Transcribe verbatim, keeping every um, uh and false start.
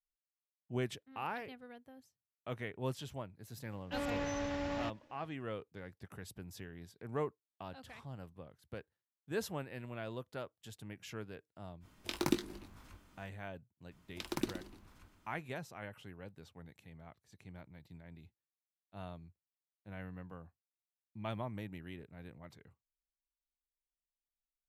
which mm, I... I've never read those. Okay, well, it's just one. It's a standalone okay. story. Um, Avi wrote the, like the Crispin series and wrote a okay. ton of books. But this one, and when I looked up just to make sure that um, I had like dates correct, I guess I actually read this when it came out because it came out in nineteen ninety. Um, and I remember my mom made me read it and I didn't want to.